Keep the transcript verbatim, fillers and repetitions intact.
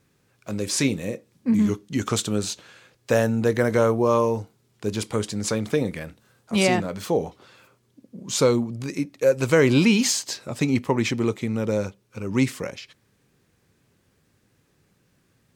and they've seen it, mm-hmm. your, your customers, then they're going to go, well, they're just posting the same thing again. I've yeah. seen that before. So it, at the very least, I think you probably should be looking at a at a refresh.